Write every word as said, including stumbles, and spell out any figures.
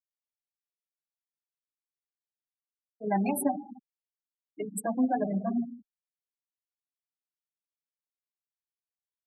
En la mesa, el que está junto a la ventana.